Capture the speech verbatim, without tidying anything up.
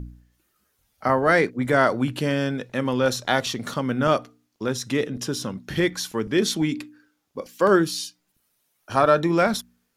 All right, we got weekend M L S action coming up. Let's get into some picks for this week. But first, how did I do last week?